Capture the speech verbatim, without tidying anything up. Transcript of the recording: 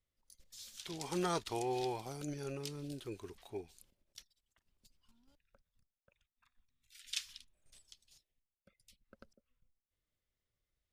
또 하나 더 하면은 좀 그렇고.